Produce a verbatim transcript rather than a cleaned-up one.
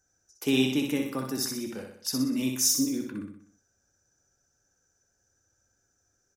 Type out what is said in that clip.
Tätige Gottesliebe zum Nächsten üben.